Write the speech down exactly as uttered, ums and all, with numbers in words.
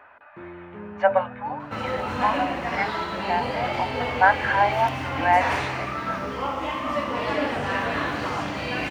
Jabalpur is one of the seven planets of the Madhya Pradesh.